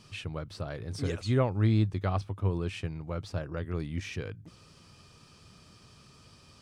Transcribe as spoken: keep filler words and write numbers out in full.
website. And so yes. if you don't read the Gospel Coalition website regularly, you should.